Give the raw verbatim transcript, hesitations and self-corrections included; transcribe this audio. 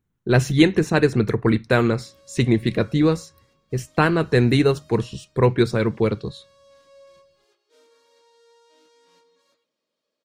Las siguientes áreas metropolitanas significativas están atendidas por sus propios aeropuertos.